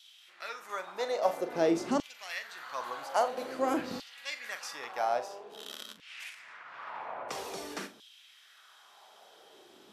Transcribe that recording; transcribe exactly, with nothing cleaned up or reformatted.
Over a minute off the pace, hampered by engine problems, and we crashed. Maybe next year, guys.